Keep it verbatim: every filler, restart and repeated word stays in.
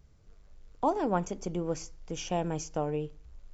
all I wanted to do was to share my story